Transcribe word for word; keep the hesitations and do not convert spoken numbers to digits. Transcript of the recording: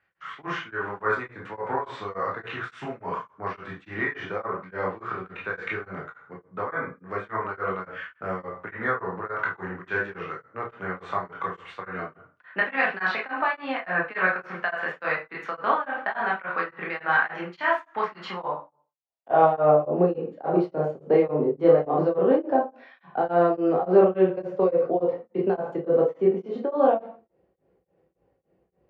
Слушай, в возникнет вопрос, о каких суммах может идти речь, да, для выхода на китайский рынок. Вот давай возьмем, наверное, э, к примеру, бренд какой-нибудь одежды. Ну, это, наверное, самое такое распространенное. Например, в нашей компании э, первая консультация стоит пятьсот долларов, да, она проходит примерно один час, после чего э, мы обычно создаем, делаем обзор рынка. Э, обзор рынка стоит от пятнадцати до двадцати тысяч долларов.